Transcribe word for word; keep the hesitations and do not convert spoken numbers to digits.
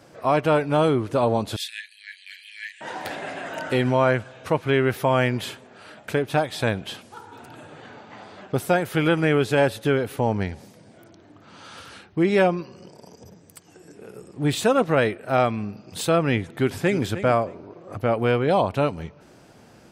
I don't know that I want to say in my properly refined, clipped accent. But thankfully, Lindley was there to do it for me. We um, we celebrate um, so many good things good thing. about about where we are, don't we?